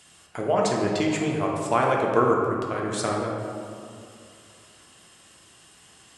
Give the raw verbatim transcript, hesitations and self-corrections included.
I want him to teach me how to fly like a bird, replied Usanga.